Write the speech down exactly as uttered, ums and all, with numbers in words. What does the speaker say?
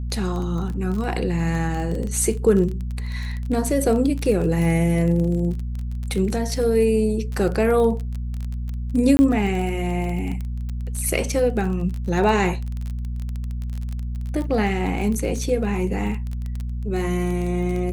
trò nó gọi là sequence. Nó sẽ giống như kiểu là chúng ta chơi cờ caro, nhưng mà sẽ chơi bằng lá bài. Tức là em sẽ chia bài ra và